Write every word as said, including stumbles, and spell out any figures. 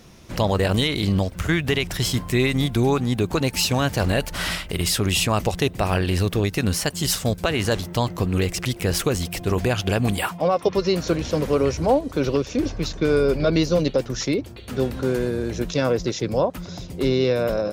Septembre dernier, ils n'ont plus d'électricité, ni d'eau, ni de connexion Internet. Et les solutions apportées par les autorités ne satisfont pas les habitants, comme nous l'explique Soisic de l'auberge de la Mounia. On m'a proposé une solution de relogement que je refuse puisque ma maison n'est pas touchée. Donc euh, je tiens à rester chez moi. Et euh,